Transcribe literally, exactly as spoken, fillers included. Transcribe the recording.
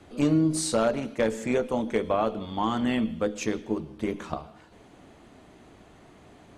इन सारी कैफियतों के बाद मां ने बच्चे को देखा।